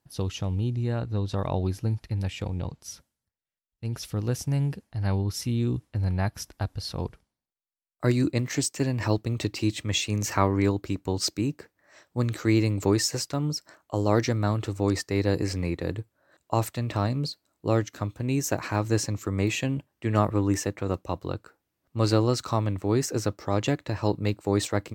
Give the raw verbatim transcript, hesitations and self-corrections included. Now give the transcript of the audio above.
social media. Those are always linked in the show notes. Thanks for listening, and I will see you in the next episode. Are you interested in helping to teach machines how real people speak? When creating voice systems, a large amount of voice data is needed. Oftentimes, large companies that have this information do not release it to the public. Mozilla's Common Voice is a project to help make voice recognition